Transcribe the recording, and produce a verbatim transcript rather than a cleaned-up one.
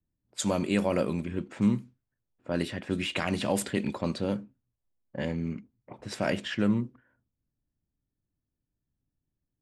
zu meinem E-Roller irgendwie hüpfen, weil ich halt wirklich gar nicht auftreten konnte. Ähm, Das war echt schlimm.